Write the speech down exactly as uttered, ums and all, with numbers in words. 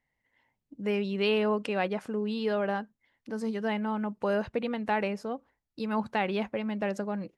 de video, que vaya fluido, ¿verdad? Entonces yo todavía no, no puedo experimentar eso y me gustaría experimentar eso con,